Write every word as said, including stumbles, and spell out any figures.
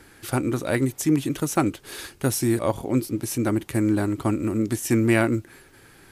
fanden das eigentlich ziemlich interessant, dass sie auch uns ein bisschen damit kennenlernen konnten und ein bisschen mehr